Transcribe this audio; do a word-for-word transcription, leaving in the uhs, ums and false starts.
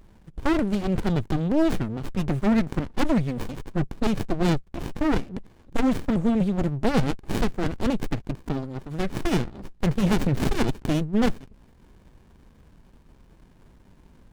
Part of the income of the loser must be diverted from other uses to replace the wealth destroyed, those from whom he would have bought it suffer an unexpected falling off of their tails, and he has himself gained nothing.